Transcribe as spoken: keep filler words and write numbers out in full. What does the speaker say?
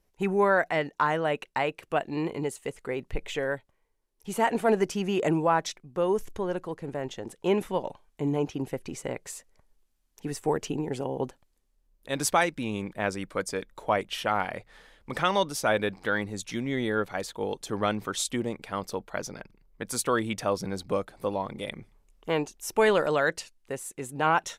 He wore an I Like Ike button in his fifth grade picture. He sat in front of the T V and watched both political conventions in full in nineteen fifty-six. He was fourteen years old. And despite being, as he puts it, quite shy, McConnell decided during his junior year of high school to run for student council president. It's a story he tells in his book, The Long Game. And spoiler alert, this is not